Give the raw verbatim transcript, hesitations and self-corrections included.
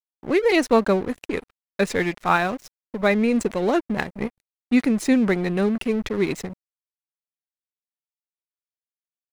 We may as well go with you," asserted Files, "for by means of the love magnet, you can soon bring the Gnome King to reason."